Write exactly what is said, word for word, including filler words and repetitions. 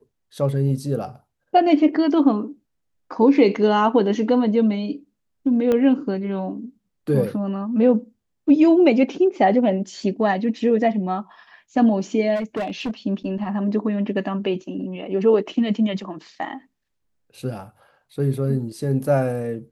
销声匿迹了。但那些歌都很口水歌啊，或者是根本就没就没有任何这种怎么对，说呢，没有不优美，就听起来就很奇怪，就只有在什么像某些短视频平台，他们就会用这个当背景音乐，有时候我听着听着就很烦。是啊，所以说你现在